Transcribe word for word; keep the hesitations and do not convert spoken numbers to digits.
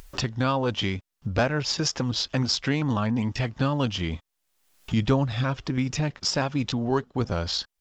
technology, better systems and streamlining technology. You don't have to be tech-savvy to work with us.